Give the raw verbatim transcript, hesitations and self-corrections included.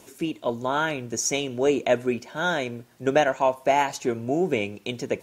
feet align the same way every time, no matter how fast you're moving into the